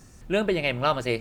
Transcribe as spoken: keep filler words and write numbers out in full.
เรื่องเป็นยังไงมึงเล่ามาสิ